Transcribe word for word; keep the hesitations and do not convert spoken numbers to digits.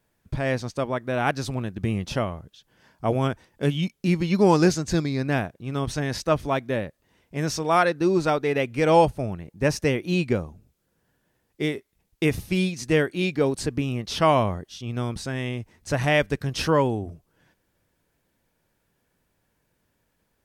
past and stuff like that. I just wanted to be in charge. I want uh, you either you gonna listen to me or not. You know what I'm saying? Stuff like that. And there's a lot of dudes out there that get off on it. That's their ego. It it feeds their ego to be in charge. You know what I'm saying? To have the control.